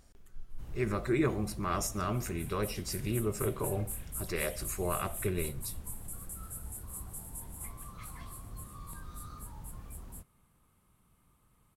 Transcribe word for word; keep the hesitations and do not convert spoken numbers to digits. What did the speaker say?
Evakuierungsmaßnahmen für die deutsche Zivilbevölkerung hatte er zuvor abgelehnt.